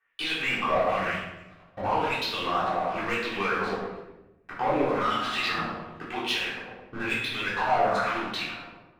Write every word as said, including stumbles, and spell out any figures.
Give me my money. Holding it to the light, he read the words. The body of an artisan, the butcher, the victim of the tyrant's cruelty.